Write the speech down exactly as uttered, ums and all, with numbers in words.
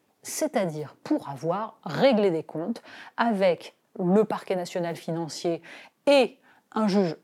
c'est-à-dire pour avoir réglé des comptes avec le parquet national financier et un juge